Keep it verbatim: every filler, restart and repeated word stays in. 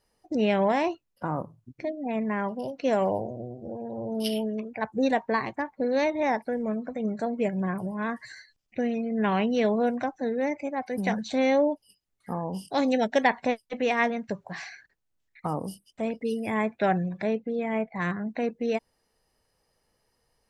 nhiều ấy. Ờ. Cái ngày nào cũng kiểu lặp đi lặp lại các thứ ấy, thế là tôi muốn có tình công việc nào mà tôi nói nhiều hơn các thứ ấy, thế là tôi Ừ. chọn sale. Ờ. Ôi nhưng mà cứ đặt ca pê i liên tục à, Ờ. ca pê i tuần, ca pê i tháng, ca pê i